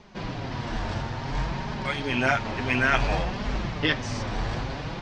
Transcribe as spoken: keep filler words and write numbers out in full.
Oh, you mean that? You mean that hole? Yes.